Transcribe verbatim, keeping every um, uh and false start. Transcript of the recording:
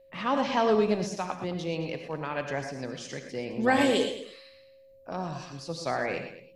how the hell are we going to stop binging if we're not addressing the restricting? Right. Like, oh, I'm so sorry.